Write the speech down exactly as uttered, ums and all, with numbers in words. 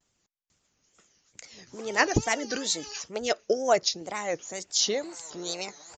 мне надо с вами дружить мне очень нравится чем с ними